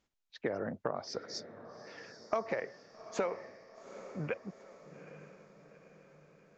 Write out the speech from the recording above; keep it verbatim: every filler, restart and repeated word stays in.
scattering process. Okay, so